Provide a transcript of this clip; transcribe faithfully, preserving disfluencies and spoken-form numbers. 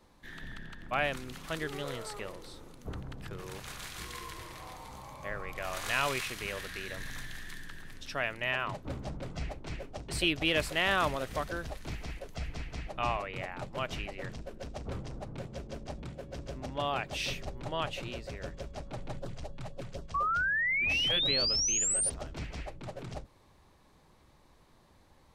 Buy a hundred million skills. Cool. There we go. Now we should be able to beat him. Let's try him now. Let's see you beat us now, motherfucker. Oh yeah, much easier. Much, much easier. We should be able to beat him this time.